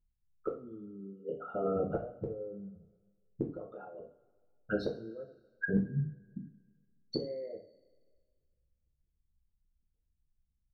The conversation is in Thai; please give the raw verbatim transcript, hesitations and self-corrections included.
ก็มีเอ่อพระเพลิงยุคเก่าๆอัศนีวสันต์แจ้